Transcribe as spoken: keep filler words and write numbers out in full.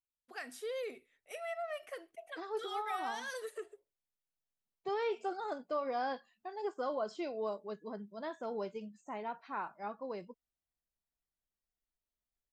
不敢去，因为那边肯定很啊，为什多么？人。对，真的很多人。然后那个时候我去，我我我很我那时候我已经塞到怕，然后我也不